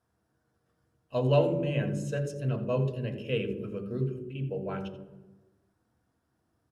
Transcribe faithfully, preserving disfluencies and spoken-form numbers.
A lone man sits in a boat in a cave with a group of people watching.